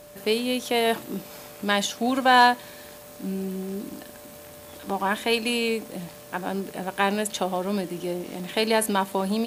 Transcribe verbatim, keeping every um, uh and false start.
کافه‌ایه که مشهور و واقعا خیلی الان قرن چهارم دیگه، یعنی خیلی از مفاهیمی